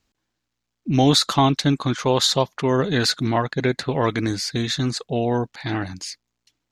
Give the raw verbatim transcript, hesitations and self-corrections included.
Most content control software is marketed to organizations or parents.